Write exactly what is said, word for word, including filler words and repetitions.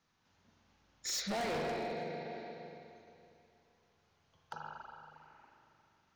zwei